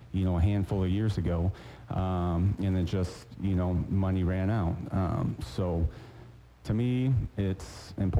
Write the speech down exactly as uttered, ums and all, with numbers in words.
you know, a handful of years ago, um, and then just, you know, money ran out. Um, so to me, it's important.